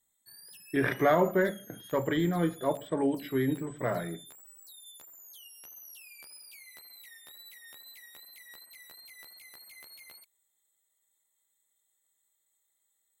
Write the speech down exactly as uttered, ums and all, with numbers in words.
Ich glaube, Sabrina ist absolut schwindelfrei.